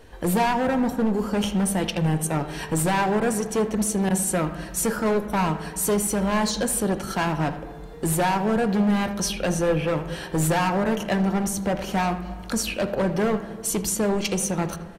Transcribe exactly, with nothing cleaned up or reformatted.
Zağora mıxungu xelhme saç'enatsa, zağora zıtetım sınasa, sıxeuqa, sesiğaş'a sırıtxağab. Zağora dunayar qısş'azarı, zağora l'enğam spapla, qısş'ak'odav, sipsauç esiğatq.